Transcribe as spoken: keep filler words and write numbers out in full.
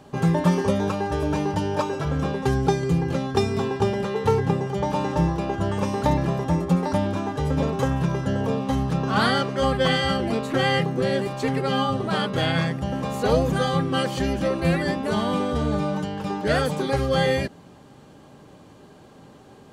I'm going down the track with chicken on my back. Soles on my shoes are nearly gone. Just a little way.